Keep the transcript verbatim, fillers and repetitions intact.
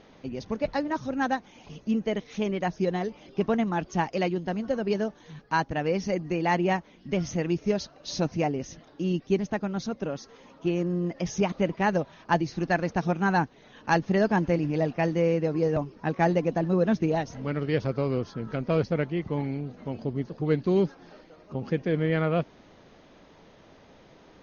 Porque hay una jornada intergeneracional que pone en marcha el Ayuntamiento de Oviedo a través del área de servicios sociales. ¿Y quién está con nosotros? ¿Quién se ha acercado a disfrutar de esta jornada? Alfredo Cantelli, el alcalde de Oviedo. Alcalde, ¿qué tal? Muy buenos días. Buenos días a todos. Encantado de estar aquí con, con juventud, con gente de mediana edad.